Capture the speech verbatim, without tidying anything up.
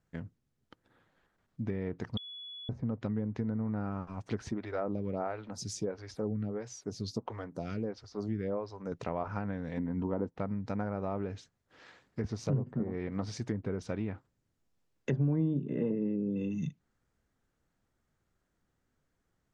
eh, de tecnología, sino también tienen una flexibilidad laboral. No sé si has visto alguna vez esos documentales, esos videos donde trabajan en, en- en lugares tan, tan agradables. Eso es algo Ujú. que no sé si te interesaría. Es muy, eh,